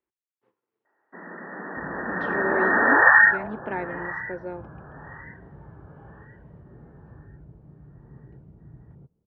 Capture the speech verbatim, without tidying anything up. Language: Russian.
Джой, я неправильно сказал.